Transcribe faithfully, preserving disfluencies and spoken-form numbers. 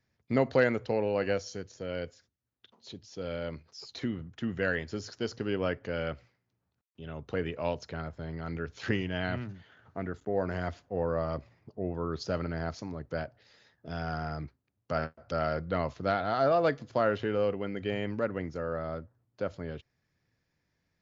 No play on the total. I guess it's uh, it's it's uh, it's two two variants. This this could be like uh, you know, play the alts kind of thing, under three and a half, mm. under four and a half, or uh, over seven and a half, something like that. Um, but uh, no, for that, I, I like the Flyers here though to win the game. Red Wings are uh, definitely a